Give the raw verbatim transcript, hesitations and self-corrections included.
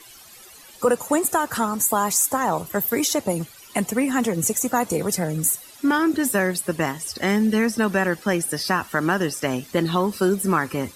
Go to quince.com slash style for free shipping and three sixty-five day returns. Mom deserves the best, and there's no better place to shop for Mother's Day than Whole Foods Market.